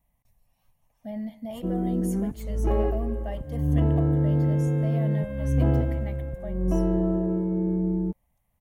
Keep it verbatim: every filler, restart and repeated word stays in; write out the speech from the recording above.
When neighboring switches are owned by different operators, they are known as interconnect points.